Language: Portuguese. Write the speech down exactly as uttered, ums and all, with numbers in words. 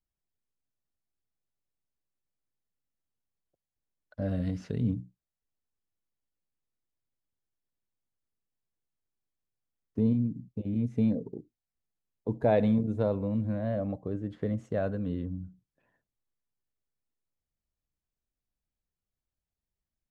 É isso aí. Sim, sim, sim. O, o carinho dos alunos, né, é uma coisa diferenciada mesmo.